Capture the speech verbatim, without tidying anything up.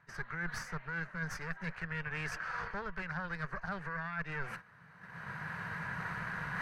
The groups, the movements, the ethnic communities, all have been holding a whole variety of